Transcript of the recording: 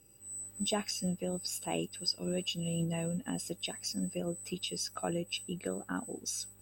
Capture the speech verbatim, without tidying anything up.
Jacksonville State was originally known as the Jacksonville Teachers College Eagle Owls.